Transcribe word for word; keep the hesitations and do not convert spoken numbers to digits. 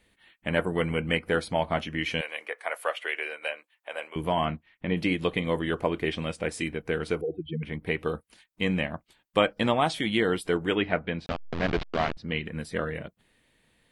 and everyone would make their small contribution and get kind of frustrated and then and then move on. And indeed, looking over your publication list, I see that there's a voltage imaging paper in there. But in the last few years, there really have been some tremendous strides made in this area.